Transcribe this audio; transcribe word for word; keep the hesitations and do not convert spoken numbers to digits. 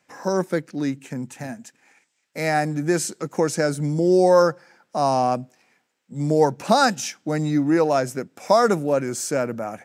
perfectly content. And this, of course, has more, uh, more punch when you realize that part of what is said about